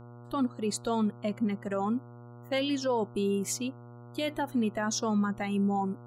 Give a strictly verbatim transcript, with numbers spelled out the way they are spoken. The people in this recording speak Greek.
των Χριστών εκ νεκρών, θέλει ζωοποίηση και τα θνητά σώματα ημών